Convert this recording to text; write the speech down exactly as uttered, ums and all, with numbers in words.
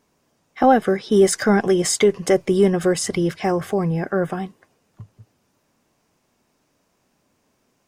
However, he is currently a student at the University of California, Irvine.